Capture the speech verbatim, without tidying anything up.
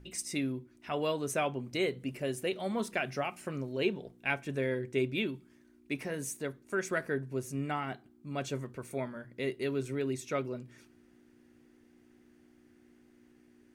speaks to how well this album did, because they almost got dropped from the label after their debut because their first record was not much of a performer. It, it was really struggling.